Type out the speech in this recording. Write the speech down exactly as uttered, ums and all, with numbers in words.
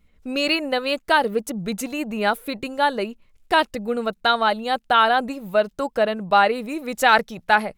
ਮੇਰੇ ਨਵੇਂ ਘਰ ਵਿੱਚ ਬਿਜਲੀ ਦੀਆਂ ਫਿਟਿੰਗਾਂ ਲਈ ਘੱਟ ਗੁਣਵੱਤਾ ਵਾਲੀਆਂ ਤਾਰਾਂ ਦੀ ਵਰਤੋਂ ਕਰਨ ਬਾਰੇ ਵੀ ਵਿਚਾਰ ਕੀਤਾ ਹੈ।